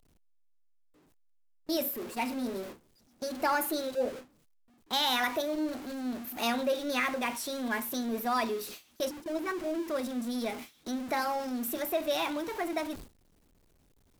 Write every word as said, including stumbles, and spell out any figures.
Isso, Jasmine. Então, assim, é, ela tem um, um, é um delineado gatinho, assim, nos olhos, que a gente usa muito hoje em dia. Então, se você vê, é muita coisa da vida